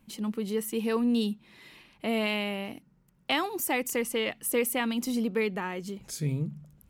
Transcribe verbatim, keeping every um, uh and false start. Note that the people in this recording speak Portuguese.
A gente não podia se reunir. É, é um certo cerce... cerceamento de liberdade. Sim.